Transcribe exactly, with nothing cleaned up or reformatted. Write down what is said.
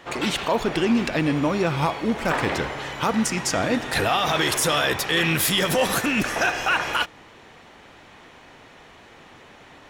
Ich brauche dringend eine neue H U-Plakette. Haben Sie Zeit? Klar habe ich Zeit. In vier Wochen.